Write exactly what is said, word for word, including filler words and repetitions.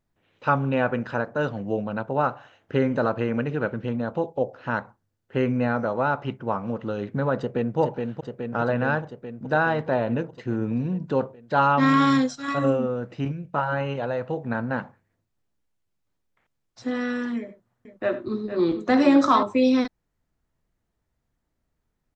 ทำแนวเป็นคาแรคเตอร์ของวงมันนะเพราะว่าเพลงแต่ละเพลงมันนี่คือแบบเป็นเพลงแนวพวกอกหักเพลงแนวแบบว่าผิดหวังหมดเลยไม่ว่าจะเป็นพวกอะไรนะได้แต่นึกถึงจดจใช่ใช่ำเออทิ้งไปอะไรพวกนั้นน่ะใช่แบบอือหือแต่เพลงของฟรีแฮ